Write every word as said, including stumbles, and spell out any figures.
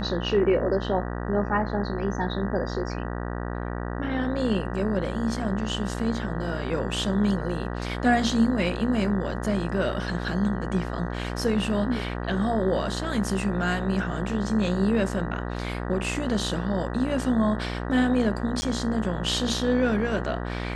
省去旅游的时候，有没有发生什么印象深刻的事情？迈阿密给我的印象就是非常的有生命力，当然是因为因为我在一个很寒冷的地方，所以说，然后我上一次去迈阿密好像就是今年一月份吧，我去的时候一月份哦，迈阿密的空气是那种湿湿热热的，